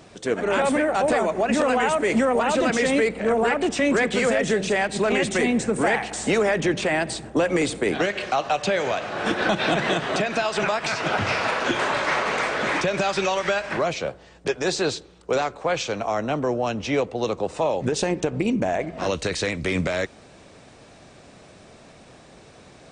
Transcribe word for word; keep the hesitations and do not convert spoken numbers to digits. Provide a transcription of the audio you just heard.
To me. Governor, I'll tell you what. Why don't you let me speak? You're allowed to let me speak. You're allowed to change Rick, you had your chance. Let me speak. Rick, you had your chance. Let me speak. Rick, I'll, I'll tell you what. Ten thousand bucks. Ten thousand dollar bet. Russia. This is, without question, our number one geopolitical foe. This ain't a beanbag. Politics ain't beanbag.